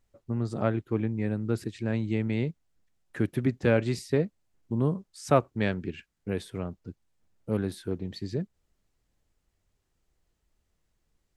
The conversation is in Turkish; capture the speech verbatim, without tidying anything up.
yaptığımız alkolün yanında seçilen yemeği kötü bir tercihse bunu satmayan bir restorantık. Öyle söyleyeyim size.